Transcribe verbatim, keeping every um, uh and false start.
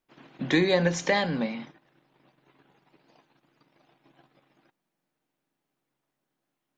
Do you understand me?